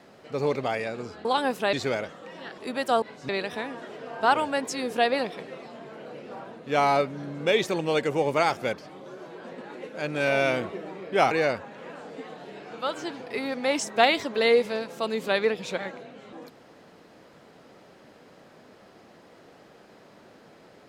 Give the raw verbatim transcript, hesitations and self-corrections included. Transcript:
Dat hoort erbij, ja. Dat Lange vrijwilliger. Ja. U bent al vrijwilliger. Waarom bent u een vrijwilliger? Ja, meestal omdat ik ervoor gevraagd werd. En uh, ja, ja. Wat is u het meest bijgebleven van uw vrijwilligerswerk?